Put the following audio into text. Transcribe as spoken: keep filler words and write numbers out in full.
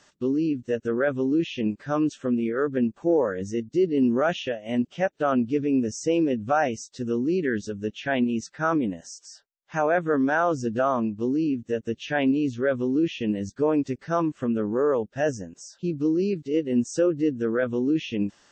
believed that the revolution comes from the urban poor as it did in Russia and kept on giving the same advice to the leaders of the Chinese Communists. However, Mao Zedong believed that the Chinese Revolution is going to come from the rural peasants. He believed it, and so did the revolution.